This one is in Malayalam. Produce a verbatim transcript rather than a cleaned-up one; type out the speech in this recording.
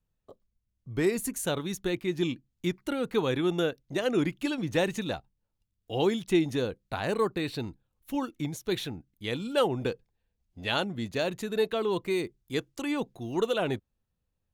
ബേസിക് സർവീസ് പാക്കേജിൽ ഇത്രയൊക്കെ വരുമെന്ന് ഞാൻ ഒരിക്കലും വിചാരിച്ചില്ല. Oil change, tyre rotation, full inspection എല്ലാം ഉണ്ട്. ഞാൻ വിചാരിച്ചതിനേക്കാളും ഒക്കെ എത്രയോ കൂടുതലാണ്!